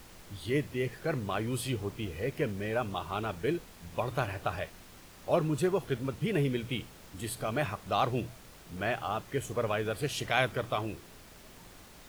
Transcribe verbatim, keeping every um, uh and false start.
ये देखकर मायूसी होती है कि मेरा माहाना बिल बढ़ता रहता है और मुझे वो खिदमत भी नहीं मिलती जिसका मैं हकदार हूँ। मैं आपके सुपरवाइजर से शिकायत करता हूँ।